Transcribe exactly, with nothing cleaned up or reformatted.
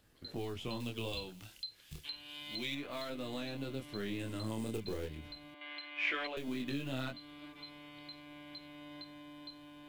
Force on the globe. We are the land of the free and the home of the brave. Surely we do not